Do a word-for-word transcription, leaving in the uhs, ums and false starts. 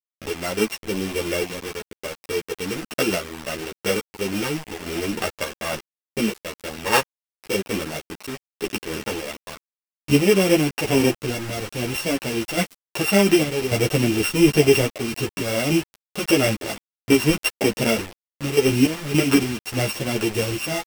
በማድረግ በመንገድ ላይ ያደረገባቸው በደልም ቀላል እንዳልነበር በላይ መሆኑን አስታውቀዋል። በመሳሰማ ተመላክቱ ጥቂቱን ተናግረዋል። የቦሌ ዓለም አቀፍ አውሮፕላን ማረፊያ ምስራቃዊ ጫፍ ከሳውዲ አረቢያ በተመለሱ የተጎሳቆሉ ኢትዮጵያውያን ተጨናንቋል። ብዙዎች ቆጥረዋል። መደበኛ የመንገዶች ማስተናገጃ ህንፃ